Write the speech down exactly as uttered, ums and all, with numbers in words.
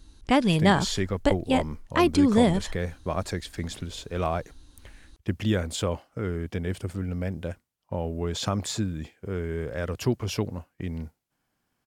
Badly enough, sikker på, but yet om, om I do live. Skal varetægtsfængsles eller ej. Det bliver han så øh, den efterfølgende mandag, og øh, samtidig øh, er der to personer, en